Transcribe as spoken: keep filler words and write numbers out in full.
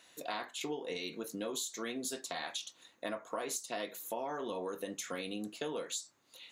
actual aid with no strings attached and a price tag far lower than training killers.